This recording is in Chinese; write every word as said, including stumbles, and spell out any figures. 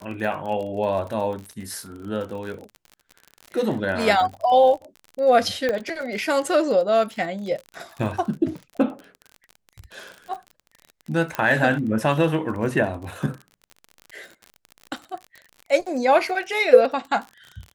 两欧啊到几十的都有，各种各样的。两欧，我去，这个比上厕所都要便宜。那谈一谈你们上厕所多少钱吧？哎，你要说这个的话，